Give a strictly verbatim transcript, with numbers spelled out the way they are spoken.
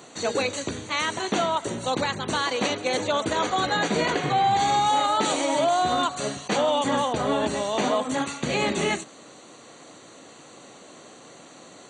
You're waiting at the door, so grab somebody and get yourself on the dance floor. Oh, oh, oh, oh, oh.